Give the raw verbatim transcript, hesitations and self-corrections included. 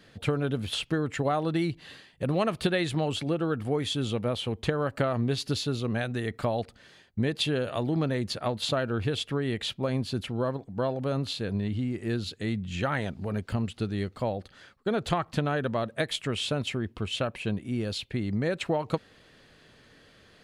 alternative spirituality, and one of today's most literate voices of esoterica, mysticism, and the occult. Mitch uh, illuminates outsider history, explains its re- relevance, and he is a giant when it comes to the occult. We're going to talk tonight about extrasensory perception, E S P. Mitch, welcome.